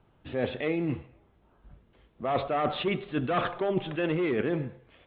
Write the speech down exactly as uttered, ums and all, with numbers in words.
Vers één, waar staat, ziet, de dag komt den Heere,